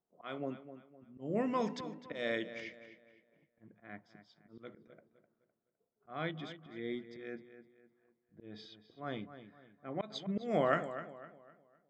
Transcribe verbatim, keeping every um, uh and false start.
I want normal to edge and axis. And look at that. I just created this plane. Now what's more,